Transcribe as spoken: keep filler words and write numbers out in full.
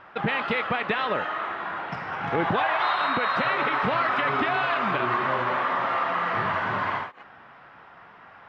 The pancake by Dowler. We play on, but Katie Clark again.